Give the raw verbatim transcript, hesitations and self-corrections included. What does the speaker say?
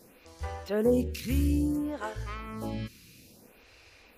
te l'écrire.